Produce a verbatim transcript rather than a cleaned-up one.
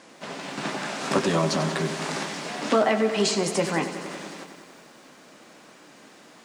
But the odds aren't good. Well, every patient is different.